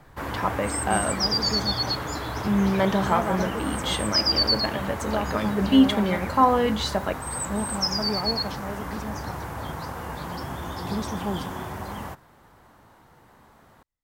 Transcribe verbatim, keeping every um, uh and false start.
topic of mental health on the beach and like, you know, the benefits of like going to the beach when you're in college, stuff like